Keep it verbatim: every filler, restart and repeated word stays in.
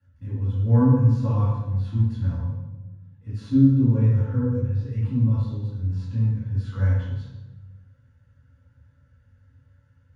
It was warm and soft and sweet smelling. It soothed away the hurt of his aching muscles and the sting of his scratches.